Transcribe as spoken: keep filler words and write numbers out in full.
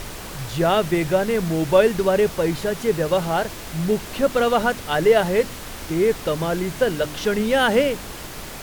ज्या वेगाने मोबाईलद्वारे पैशाचे व्यवहार मुख्य प्रवाहात आले आहेत ते कमालीचं लक्षणीय आहे.